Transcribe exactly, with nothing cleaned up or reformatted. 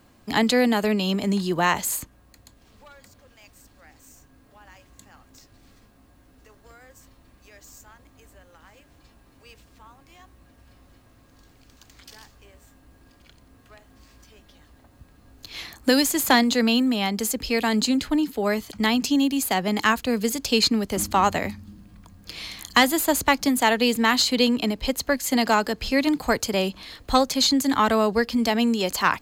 under another name in the U S. Words couldn't express what I felt. The words, "Your son is alive, we found him," that is breathtaking. Lewis's son, Jermaine Mann, disappeared on June twenty-fourth, nineteen eighty-seven, after a visitation with his father. As the suspect in Saturday's mass shooting in a Pittsburgh synagogue appeared in court today, politicians in Ottawa were condemning the attack.